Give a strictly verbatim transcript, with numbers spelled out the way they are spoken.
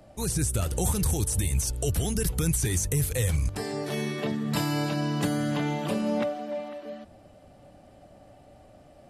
Oosestad Oggendgodsdiens op honderd punt ses F M.